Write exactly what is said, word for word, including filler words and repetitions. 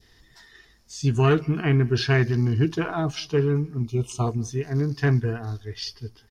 Sie wollten eine bescheidene Hütte aufstellen und jetzt haben sie einen Tempel errichtet.